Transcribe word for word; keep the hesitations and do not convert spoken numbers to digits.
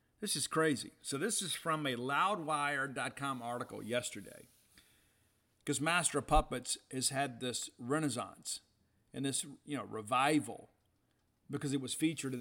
This is crazy. So this is from a loudwire dot com article yesterday. Because Master of Puppets has had this renaissance and this, you know, revival because it was featured